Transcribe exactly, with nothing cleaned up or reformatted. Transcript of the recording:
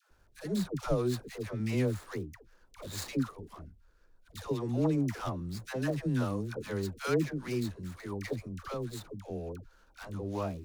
Then suppose it a mere freak, but a secret one. Until the morning comes, then let him know that there is urgent reason for your getting Provis aboard and away.